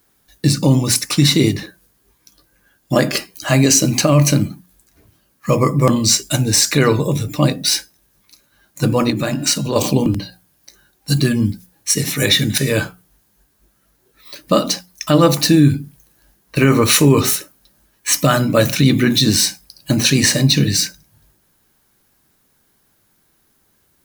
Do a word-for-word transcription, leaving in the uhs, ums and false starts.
is almost cliched, like haggis and tartan, Robert Burns and the skirl of the pipes, the bonny banks of Loch Lomond, the Doon sae fresh and fair. But I love too the River Forth, spanned by three bridges and three centuries.